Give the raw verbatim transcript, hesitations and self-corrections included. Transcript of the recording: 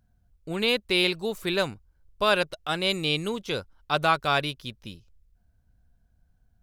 उ'नें तेलुगु फिल्म भरत अने नेनु च अदाकारी कीती।